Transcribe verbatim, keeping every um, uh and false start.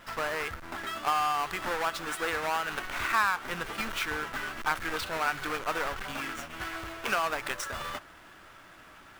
play. Uh, people are watching this later on in the past, in the future, after this one when I'm doing other L Ps. You know, all that good stuff.